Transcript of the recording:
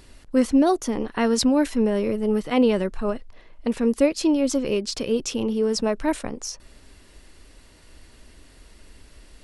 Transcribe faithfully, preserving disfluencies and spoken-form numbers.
With Milton, I was more familiar than with any other poet, and from thirteen years of age to eighteen he was my preference.